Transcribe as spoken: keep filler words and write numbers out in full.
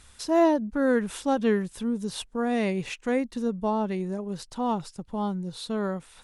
Sad bird fluttered through the spray straight to the body that was tossed upon the surf.